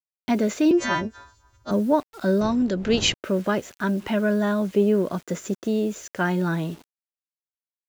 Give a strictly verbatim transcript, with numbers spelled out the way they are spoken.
At the same time, a walk along the bridge provides unparalleled view of the city's skyline.